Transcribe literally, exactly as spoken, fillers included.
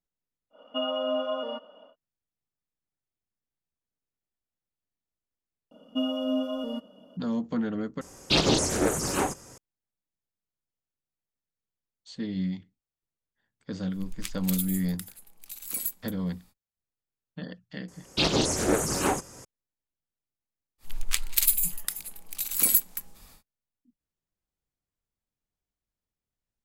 No, ponerme por... Sí, que es algo que estamos viviendo. Pero bueno. Eh, eh, eh.